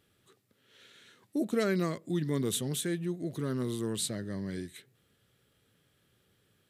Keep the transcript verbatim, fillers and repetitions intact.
Ukrajna úgymond a szomszédjuk, Ukrajna az az ország, amelyik